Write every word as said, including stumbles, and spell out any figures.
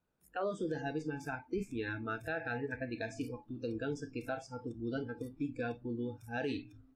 Kalau sudah habis masa aktifnya, maka kalian akan dikasih waktu tenggang sekitar satu bulan atau tiga puluh hari